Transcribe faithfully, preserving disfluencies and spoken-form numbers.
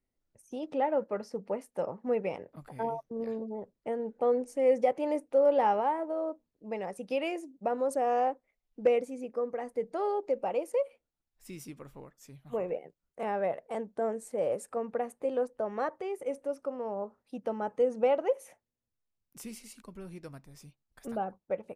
Sí, claro, por supuesto. Muy bien. Ok, ya. Am, entonces, ¿ya tienes todo lavado? Bueno, si quieres, vamos a ver si si compraste todo, ¿te parece? Sí, sí, por favor, sí, Muy mejor. bien. A ver, entonces, ¿compraste los tomates? Estos como jitomates verdes. Sí, sí, sí, compré dos jitomates, sí. Acá están. Va, perfecto.